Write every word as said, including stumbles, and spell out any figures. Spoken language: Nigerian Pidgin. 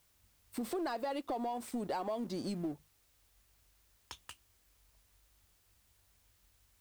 Fufu na very common food among the Igbo.